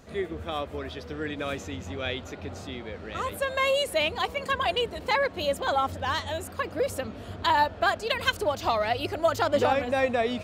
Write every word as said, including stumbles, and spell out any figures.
Google Cardboard is just a really nice, easy way to consume it, really. That's amazing. I think I might need the therapy as well after that. It was quite gruesome. Uh, but you don't have to watch horror. You can watch other genres. No, no, no. You